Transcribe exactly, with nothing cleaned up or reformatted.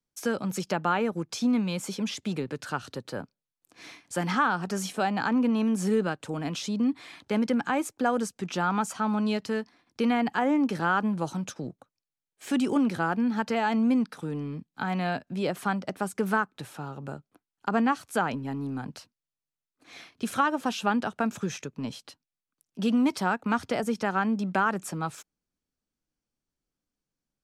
und sich dabei routinemäßig im Spiegel betrachtete. Sein Haar hatte sich für einen angenehmen Silberton entschieden, der mit dem Eisblau des Pyjamas harmonierte, den er in allen geraden Wochen trug. Für die ungeraden hatte er einen Mintgrünen, eine, wie er fand, etwas gewagte Farbe. Aber nachts sah ihn ja niemand. Die Frage verschwand auch beim Frühstück nicht. Gegen Mittag machte er sich daran, die Badezimmer